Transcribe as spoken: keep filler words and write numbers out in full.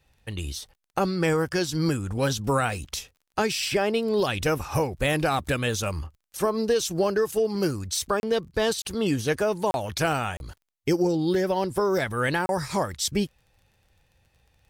seventies, America's mood was bright, a shining light of hope and optimism. From this wonderful mood sprang the best music of all time. It will live on forever in our hearts. Be